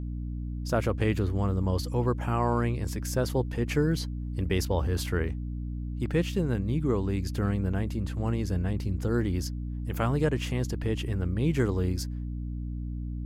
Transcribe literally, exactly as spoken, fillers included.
Satchel Paige was one of the most overpowering and successful pitchers in baseball history. He pitched in the Negro Leagues during the nineteen twenties and nineteen thirties and finally got a chance to pitch in the major leagues